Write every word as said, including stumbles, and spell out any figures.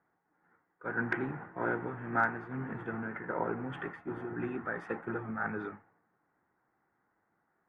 Currently, however, humanism is dominated almost exclusively by secular humanism.